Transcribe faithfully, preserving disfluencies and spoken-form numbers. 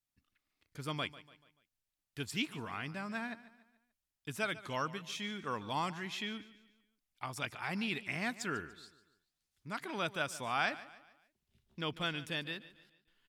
Because I'm like, does he grind down that? Is that a garbage chute or a laundry chute? I was like, I need answers. I'm not going to let that slide. No pun intended.